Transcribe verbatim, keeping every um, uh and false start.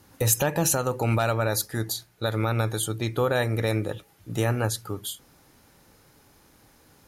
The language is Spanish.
Está casado con Barbara Scutts, la hermana de su editora en Grendel, Diana Scutts.